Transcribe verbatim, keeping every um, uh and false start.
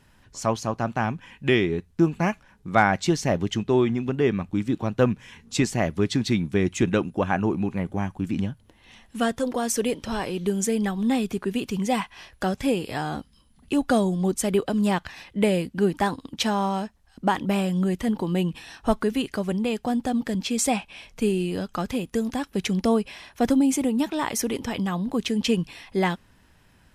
sáu sáu tám tám để tương tác và chia sẻ với chúng tôi những vấn đề mà quý vị quan tâm, chia sẻ với chương trình về chuyển động của Hà Nội một ngày qua quý vị nhé. Và thông qua số điện thoại đường dây nóng này thì quý vị thính giả có thể uh, yêu cầu một giai điệu âm nhạc để gửi tặng cho bạn bè, người thân của mình, hoặc quý vị có vấn đề quan tâm cần chia sẻ thì có thể tương tác với chúng tôi. Và Thu Minh xin được nhắc lại số điện thoại nóng của chương trình là